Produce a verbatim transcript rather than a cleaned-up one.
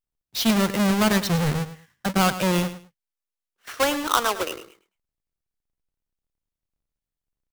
she wrote in the letter to him about a fling on a wing.